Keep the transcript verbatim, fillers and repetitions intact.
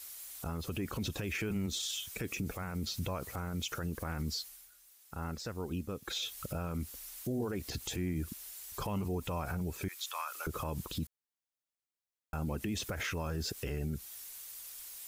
Um, so I do consultations, coaching plans, diet plans, training plans, and several ebooks, um, all related to carnivore diet, animal foods diet, low carb, keto. Um, I do specialize in